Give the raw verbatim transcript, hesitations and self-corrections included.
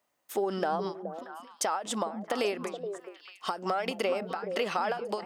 ಫೋನ್ನ ಚಾರ್ಜ್ ಮಾಡ್ತಲೇ ಇರ್ಬೇಕು. ಹಾಗೆ ಮಾಡಿದ್ರೆ ಬ್ಯಾಟ್ರಿ ಹಾಳಾಗ್ಬೋದು.